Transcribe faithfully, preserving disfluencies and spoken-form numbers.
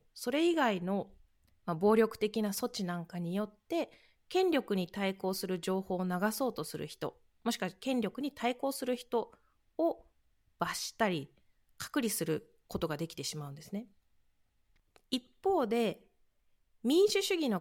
それ以外の、まあ、暴力的な措置なんかによって権力に対抗する情報を流そうとする人、もしくは権力に対抗する人を罰したり隔離することができてしまうんですね。一方で民主主義の